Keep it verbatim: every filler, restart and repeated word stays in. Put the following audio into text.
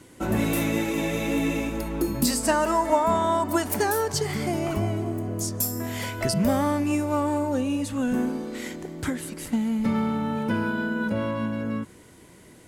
Just how to walk without your hands, 'cause Mom, you always were the perfect fan.